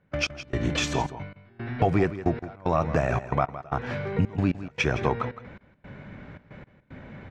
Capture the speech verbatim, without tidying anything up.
Dedičstvo. Poviedku Karola D. Horváta. Nový začiatok.